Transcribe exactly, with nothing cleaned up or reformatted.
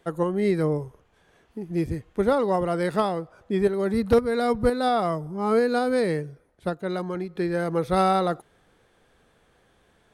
ha comido. Dice, pues algo habrá dejado. Dice el gordito, pelao, pelao, a ver, a ver. Saca la manito y de amasar la